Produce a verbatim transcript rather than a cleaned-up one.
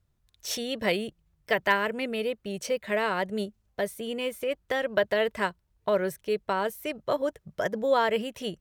छी भई! कतार में मेरे पीछे खड़ा आदमी पसीने से तरबतर था और उसके पास से बहुत बदबू आ रही थी।